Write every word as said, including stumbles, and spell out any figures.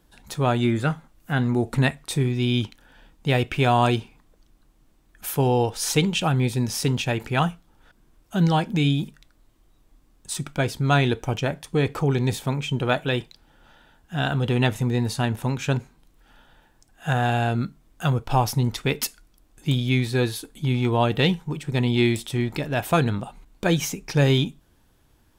to our user, and we'll connect to the the A P I for Cinch. I'm using the Cinch A P I. Unlike the Supabase Mailer project, we're calling this function directly, uh, and we're doing everything within the same function, um, and we're passing into it the user's U U I D, which we're going to use to get their phone number. Basically,